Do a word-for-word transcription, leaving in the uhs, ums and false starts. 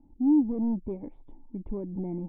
"You wouldn't darst," retorted Minnie.